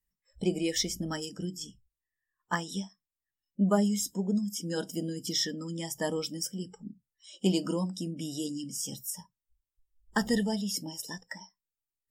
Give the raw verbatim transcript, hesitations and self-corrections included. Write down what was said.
пригревшись на моей груди. А я боюсь спугнуть мертвенную тишину неосторожным схлипом или громким биением сердца. Оторвались, моя сладкая.